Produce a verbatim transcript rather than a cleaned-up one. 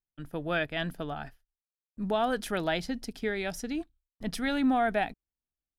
for work and for life. While it's related to curiosity, it's really more about